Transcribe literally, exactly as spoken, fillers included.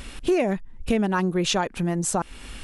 "Here!" came an angry shout from inside.